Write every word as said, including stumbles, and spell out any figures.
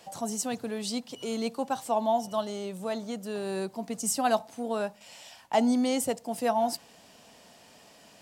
La transition écologique et l'éco-performance dans les voiliers de compétition. Alors pour euh, animer cette conférence,